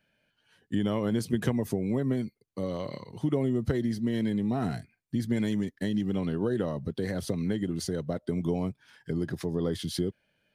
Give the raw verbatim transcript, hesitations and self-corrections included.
You know, and it's been coming from women uh, who don't even pay these men any mind. These men ain't even, ain't even on their radar, but they have something negative to say about them going and looking for a relationship.